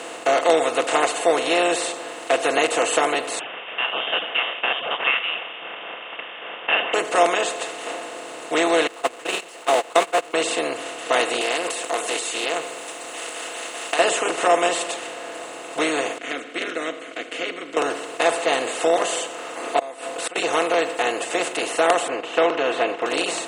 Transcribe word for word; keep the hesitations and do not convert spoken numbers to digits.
uh, over the past four years at the NATO summit. We promised we will complete our combat mission by the end of this year. As we promised, we have built up a capable Afghan force of three hundred fifty thousand soldiers and police